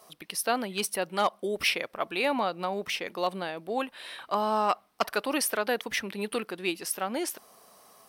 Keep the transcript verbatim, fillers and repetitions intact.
Узбекистана есть одна общая проблема, одна общая головная боль, от которой страдают, в общем-то, не только две эти страны.